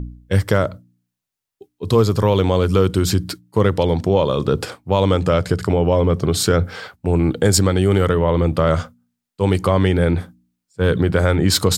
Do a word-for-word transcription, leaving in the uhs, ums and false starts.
ehkä toiset roolimallit löytyy sitten koripallon puolelta. Et valmentajat, ketkä mä oon valmentanut siellä, mun ensimmäinen juniorivalmentaja Tomi Kaminen, se miten hän iskos